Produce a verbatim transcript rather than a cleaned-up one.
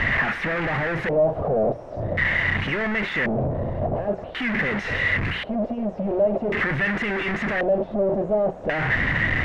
have thrown the whole thing off course. Your mission as Cupid, Cuties United Preventing Interdimensional Disaster,